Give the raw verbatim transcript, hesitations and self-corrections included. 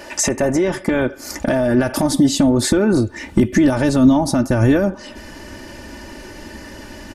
C'est-à-dire que euh, la transmission osseuse et puis la résonance intérieure.